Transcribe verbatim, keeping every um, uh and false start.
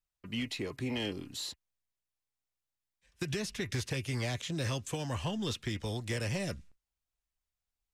W T O P News. The district is taking action to help former homeless people get ahead.